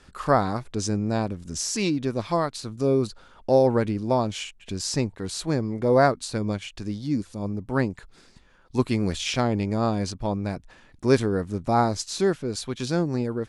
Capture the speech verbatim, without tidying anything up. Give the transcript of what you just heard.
craft as in that of the sea, do the hearts of those already launched to sink or swim go out so much to the youth on the brink, looking with shining eyes upon that glitter of the vast surface which is only a